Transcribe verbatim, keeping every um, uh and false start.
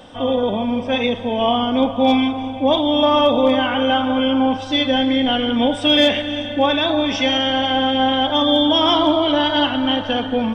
فإخوانكم والله يعلم المفسد من المصلح ولو شاء الله لأعنتكم